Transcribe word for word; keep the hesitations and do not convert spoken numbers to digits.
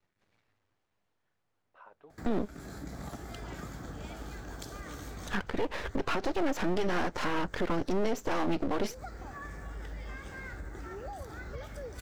바둑? 응. 아 그래? 근데 바둑이나 장기나 다 그런 인내 싸움이고 머리